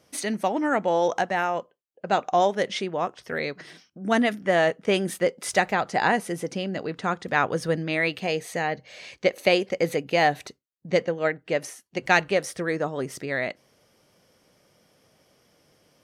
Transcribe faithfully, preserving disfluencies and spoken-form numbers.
and vulnerable about about all that she walked through. One of the things that stuck out to us as a team that we've talked about was when Mary Kay said that faith is a gift that the Lord gives, that God gives through the Holy Spirit.